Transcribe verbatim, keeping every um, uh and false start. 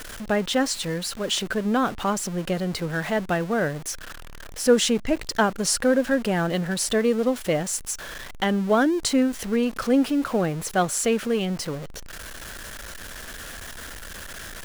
by gestures what she could not possibly get into her head by words. So she picked up the skirt of her gown in her sturdy little fists, and one, two, three clinking coins fell safely into it.